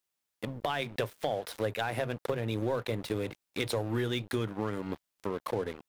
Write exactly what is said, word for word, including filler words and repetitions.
by default. Like, I haven't put any work into it. It's a really good room for recording.